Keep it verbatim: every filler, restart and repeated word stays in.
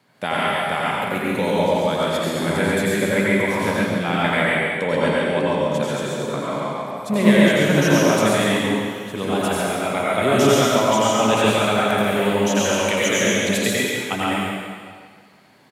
Tämä rikkoo kaksikymmentä sitten rikkoo sen lääkärin toiveen luottamuksella. Niin, jos me suoraan niin silloin lainsäädännöllä vaikka joissain tapauksissa on sellainen lääkärin luottamuksella oikeus erityisesti aina